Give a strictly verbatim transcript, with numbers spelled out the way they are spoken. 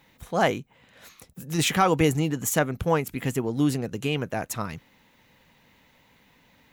play. The Chicago Bears needed the seven points because they were losing at the game at that time.